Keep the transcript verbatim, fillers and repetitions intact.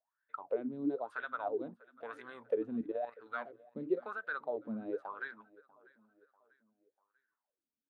comprarme una consola para jugar, pero sí me interesa la idea de jugar cualquier cosa, pero como para desaburrirme.